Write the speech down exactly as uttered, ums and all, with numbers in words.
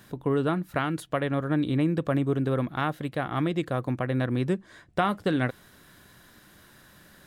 குழுதான் France படையினருடன் இணைந்து பணிபுரிந்து வரும் ஆப்பிரிக்கா அமைதி காக்கும் படையினர் மீது தாக்குதல் நட